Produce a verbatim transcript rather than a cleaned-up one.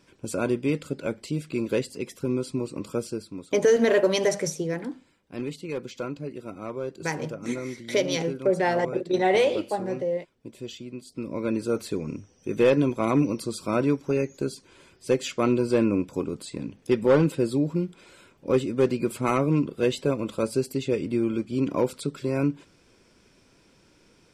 Das A D B tritt aktiv gegen Rechtsextremismus und Rassismus. Entonces me recomiendas que siga, ¿no? Ein wichtiger Bestandteil ihrer Arbeit ist vale. unter anderem die Bildungsarbeit te... mit verschiedensten Organisationen. Wir werden im Rahmen unseres Radioprojektes sechs spannende Sendungen produzieren. Wir wollen versuchen, euch über die Gefahren rechter und rassistischer Ideologien aufzuklären.